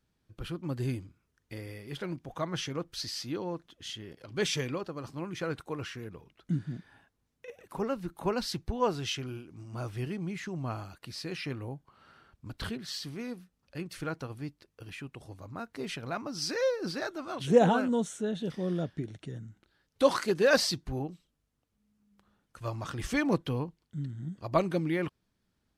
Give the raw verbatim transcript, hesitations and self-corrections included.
זה פשוט מדהים. יש לנו פה כמה שאלות בסיסיות, הרבה שאלות, אבל אנחנו לא נשאל את כל השאלות. כל, כל הסיפור הזה של מעבירים מישהו מהכיסא שלו, מתחיל סביב האם תפילת ערבית רשות או חובה. מה הקשר? למה זה, זה הדבר שקורה? זה הנושא שיכול להפיל, כן. תוך כדי הסיפור, כבר מחליפים אותו, רבן גמליאל